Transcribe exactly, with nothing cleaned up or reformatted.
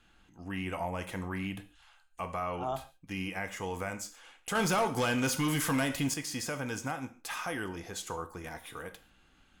read all I can read about uh-huh. the actual events. Turns out, Glenn, this movie from nineteen sixty-seven is not entirely historically accurate.